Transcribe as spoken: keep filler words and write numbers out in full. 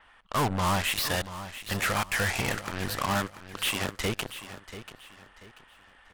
"Oh my," she said, and dropped her hand from his arm which she had taken.